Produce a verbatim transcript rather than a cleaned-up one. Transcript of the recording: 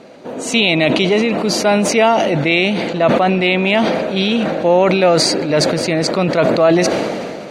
Sí, en aquella circunstancia de la pandemia y por los, las cuestiones contractuales